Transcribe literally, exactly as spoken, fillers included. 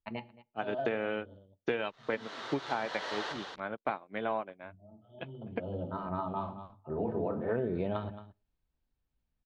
อันเนี้ยอาจจะเจอเจอเป็นผู้ชายแต่งตัวผู้หญิงมาหรือเปล่าไม่รอดเลยนะ เออเนาะเนาะเนาะหลงสวนเอ้ยอย่างเงี้ยเนาะ